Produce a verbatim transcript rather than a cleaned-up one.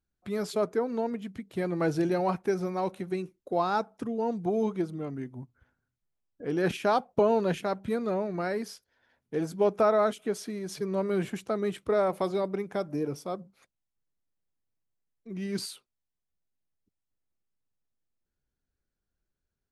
Pinha só tem um nome de pequeno, mas ele é um artesanal que vem quatro hambúrgueres, meu amigo. Ele é chapão, não é chapinha não, mas eles botaram, acho que esse, esse nome justamente para fazer uma brincadeira, sabe? Isso.